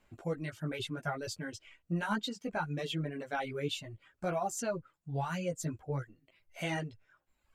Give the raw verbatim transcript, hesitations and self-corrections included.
important information with our listeners, not just about measurement and evaluation, but also why it's important. And